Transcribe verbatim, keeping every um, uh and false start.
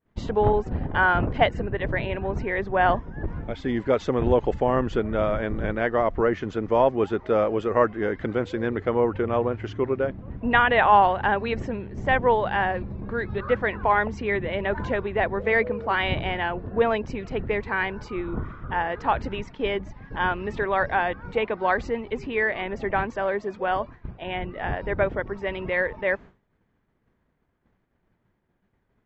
vegetables, um, pet some of the different animals here as well. I see you've got some of the local farms and uh, and, and agri operations involved. Was it uh, was it hard uh, convincing them to come over to an elementary school today? Not at all. Uh, we have some several uh, group different farms here in Okeechobee that were very compliant and uh, willing to take their time to uh, talk to these kids. Um, Mister Lar uh, Jacob Larson is here, and Mister Don Sellers as well, and uh, they're both representing their their